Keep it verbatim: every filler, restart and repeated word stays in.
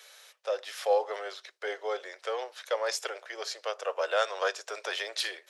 tá de folga mesmo, que pegou ali. Então fica mais tranquilo assim pra trabalhar, não vai ter tanta gente